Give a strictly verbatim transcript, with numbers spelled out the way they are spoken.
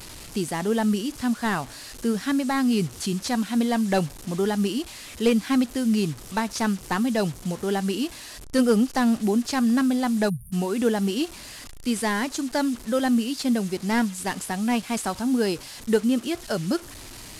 Tỷ giá đô la Mỹ tham khảo từ hai mươi ba nghìn chín trăm hai mươi lăm đồng một đô la Mỹ lên hai mươi tư nghìn ba trăm tám mươi đồng một đô la Mỹ, tương ứng tăng bốn trăm năm mươi lăm đồng mỗi đô la Mỹ. Tỷ giá trung tâm đô la Mỹ trên đồng Việt Nam rạng sáng nay hai mươi sáu tháng mười được niêm yết ở mức